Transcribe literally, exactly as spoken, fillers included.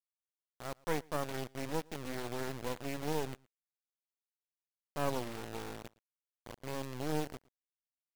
I pray, Father, as we look into your word, what we will follow your word. Amen. Lord,